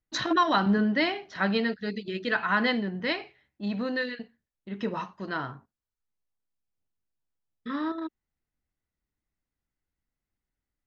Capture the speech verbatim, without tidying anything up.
참아왔는데 자기는 그래도 얘기를 안 했는데 이분은 이렇게 왔구나. 아,